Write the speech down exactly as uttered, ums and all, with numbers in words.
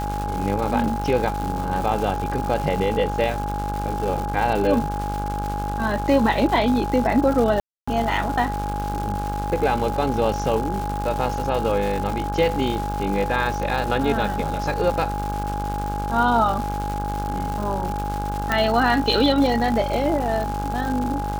Nếu mà bạn chưa gặp bao giờ thì cũng có thể đến để xem. Con rùa khá là lớn. À, tiêu bản là cái gì? Tiêu bản của rùa là nghe lạ quá ta. Tức là một con rùa sống sau, sau rồi nó bị chết đi thì người ta sẽ, nó như à. là kiểu là xác ướp á. Ồ. Oh. Oh. Hay quá ha, kiểu giống như nó để nó